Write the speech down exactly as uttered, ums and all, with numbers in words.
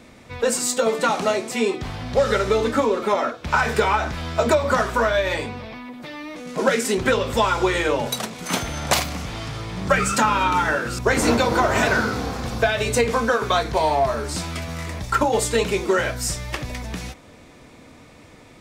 This is Stovetop nineteen. We're gonna build a cooler cart. I've got a go-kart frame, a racing billet flywheel, race tires, racing go-kart header, fatty taper dirt bike bars, cool stinking grips,